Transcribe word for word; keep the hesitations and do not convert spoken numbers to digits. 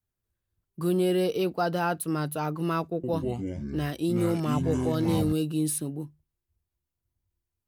gụnyere ịkwado atụmatụ agụmakwụkwọ na inye ụmụ akwụkwọ na-enweghị nsogbu.